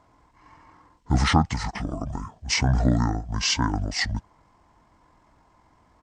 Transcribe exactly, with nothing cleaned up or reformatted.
Jag försökte förklara mig och sen hör jag mig säga något som